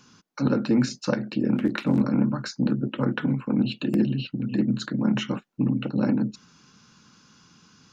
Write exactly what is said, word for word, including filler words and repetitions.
Allerdings zeigt die Entwicklung eine wachsende Bedeutung von nichtehelichen Lebensgemeinschaften und Alleinerziehenden.